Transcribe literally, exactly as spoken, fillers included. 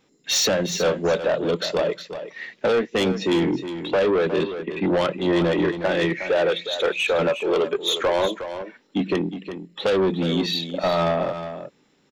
sense of what that looks like. Another thing to play with is if you want your, you know, your kind of your shadows to start showing up a little bit strong, you can you can play with these uh,